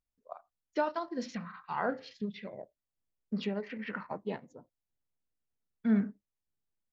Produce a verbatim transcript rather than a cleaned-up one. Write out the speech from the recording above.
教当地的小孩儿踢足球，你觉得是不是个好点子？嗯